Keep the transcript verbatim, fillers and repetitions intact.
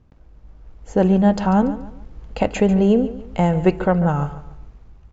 Selena Tan Catherine Lim and Vikram Nair